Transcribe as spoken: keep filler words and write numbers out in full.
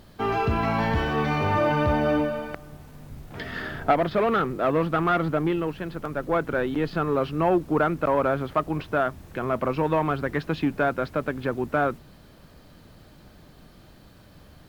A Barcelona, a dos de març de mil nou-cents setanta-quatre, i és en les nou quaranta hores, es fa constar que en la presó d'homes d'aquesta ciutat ha estat executat